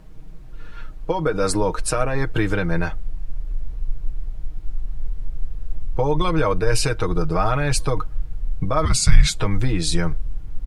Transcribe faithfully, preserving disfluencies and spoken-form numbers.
Pobjeda zlog cara je privremena. Poglavlja od desetog do dvanaestog bave se istom vizijom.